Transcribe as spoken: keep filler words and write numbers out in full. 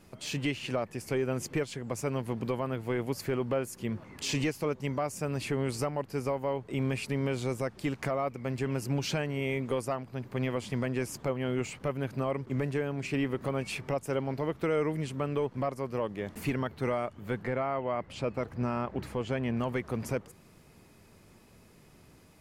trzydzieści lat. Jest to jeden z pierwszych basenów wybudowanych w województwie lubelskim. trzydziestoletni basen się już zamortyzował i myślimy, że za kilka lat będziemy zmuszeni go zamknąć, ponieważ nie będzie spełniał już pewnych norm i będziemy musieli wykonać prace remontowe, które również będą bardzo drogie. Firma, która wygrała przetarg na utworzenie nowej koncepcji